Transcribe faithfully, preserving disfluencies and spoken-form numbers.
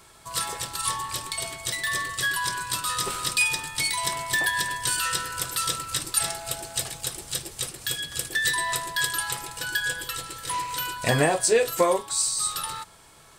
And that's it, folks.